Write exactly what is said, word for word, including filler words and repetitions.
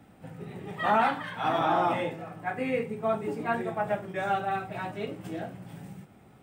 Paham? Paham. Oke. Nanti dikondisikan kepada bendahara P A C ya.